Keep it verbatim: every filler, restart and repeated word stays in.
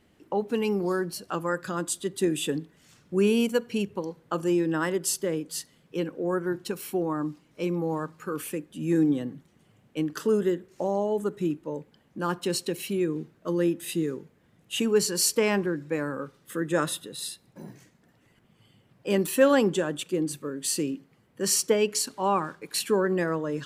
opening words of our Constitution, we, the people of the United States, in order to form a more perfect union, included all the people, not just a few, elite few. She was a standard bearer for justice. In filling Judge Ginsburg's seat, the stakes are extraordinarily